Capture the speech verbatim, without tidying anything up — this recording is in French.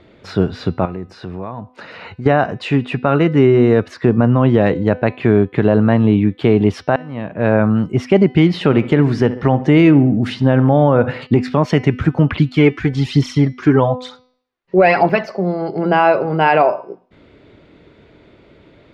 Se se parler, de se voir. Il y a tu tu parlais des parce que maintenant il y a il y a pas que que l'Allemagne, les U K et l'Espagne. Hem, est-ce qu'il y a des pays sur lesquels vous êtes plantés où où finalement, heu, l'expérience a été plus compliquée, plus difficile, plus lente? Ouais, en fait, ce qu'on on a on a alors